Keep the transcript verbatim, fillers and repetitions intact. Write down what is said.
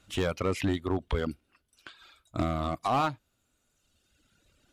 отраслей группы А